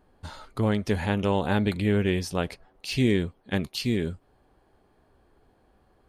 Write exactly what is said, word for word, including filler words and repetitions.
going to handle ambiguities like Q and Q.